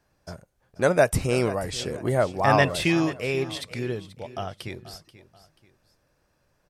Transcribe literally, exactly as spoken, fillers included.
Uh, none of that tame rice shit. We had wild. And then rice. two aged Gouda uh, cubes.